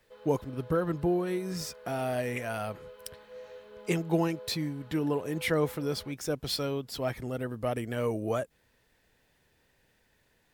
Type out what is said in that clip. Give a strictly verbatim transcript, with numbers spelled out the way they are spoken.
Welcome to the Bourbon Boys. I uh, am going to do a little intro for this week's episode so I can let everybody know what